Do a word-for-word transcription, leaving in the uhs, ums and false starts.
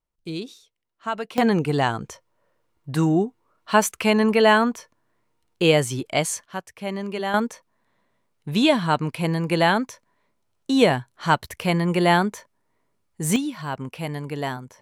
Ich habe kennengelernt. Du hast kennengelernt. Er, sie, es hat kennengelernt. Wir haben kennengelernt. Ihr habt kennengelernt. Sie haben kennengelernt.